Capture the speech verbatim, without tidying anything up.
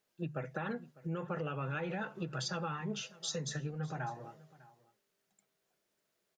I, per tant, no parlava gaire i passava anys sense dir una paraula.